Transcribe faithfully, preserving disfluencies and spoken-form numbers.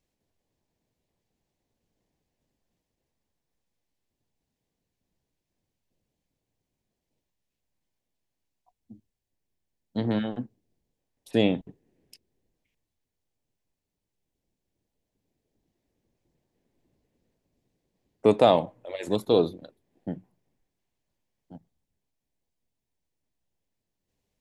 Uhum. Sim. Total. É mais gostoso mesmo.